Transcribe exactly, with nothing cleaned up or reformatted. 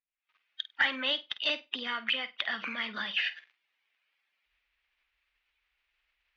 I make it the object of my life.